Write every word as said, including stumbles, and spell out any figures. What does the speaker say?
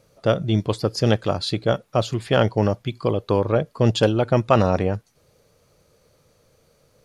di impostazione classica, ha sul fianco una piccola torre con cella campanaria.